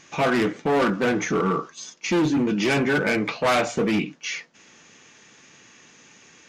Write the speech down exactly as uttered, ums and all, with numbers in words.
Party of four adventurers, choosing the gender and class of each.